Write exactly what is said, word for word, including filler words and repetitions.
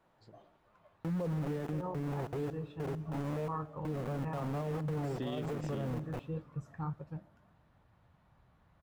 Uma mulher em a position levantar a mão de um lado para